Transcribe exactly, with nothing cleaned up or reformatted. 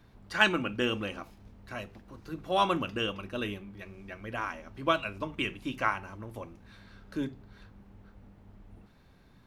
ใช่มันเหมือนเดิมเลยครับใช่เพราะว่ามันเหมือนเดิมมันก็เลยยังยังยังไม่ได้ครับพี่ว่าอาจจะต้องเปลี่ยนวิธีการนะครับน้องฝนคือ